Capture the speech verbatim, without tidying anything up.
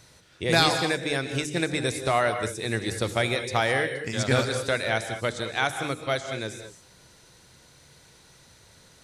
Yeah, now, he's gonna be on. He's gonna be the star of this interview. So if I get tired, he's yeah. gonna just start asking questions. Ask him a question as